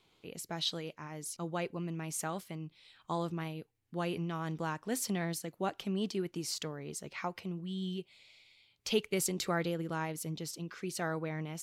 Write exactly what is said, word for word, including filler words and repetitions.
especially as a white woman myself and all of my white and non-Black listeners, like, what can we do with these stories? Like, how can we take this into our daily lives and just increase our awareness?